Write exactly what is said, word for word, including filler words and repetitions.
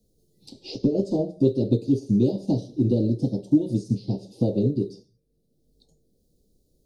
Später wird der Begriff mehrfach in der Literaturwissenschaft verwendet.